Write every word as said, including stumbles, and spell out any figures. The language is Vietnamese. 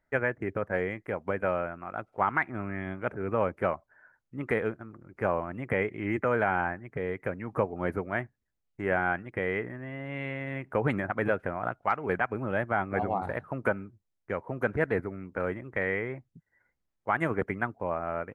Trước ấy thì tôi thấy kiểu bây giờ nó đã quá mạnh ừ, các thứ rồi, kiểu những cái ừ, kiểu những cái ý tôi là những cái kiểu nhu cầu của người dùng ấy, thì à, những cái cấu hình điện thoại bây giờ kiểu nó đã quá đủ để đáp ứng rồi đấy, và người Vâng dùng sẽ ạ. không cần kiểu không cần thiết để dùng tới những cái quá nhiều cái tính năng của